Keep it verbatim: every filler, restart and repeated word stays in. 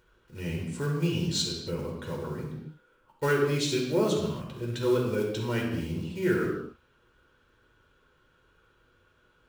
"Nay, for me," said Bella, coloring. "Or at least it was not, until it led to my being here."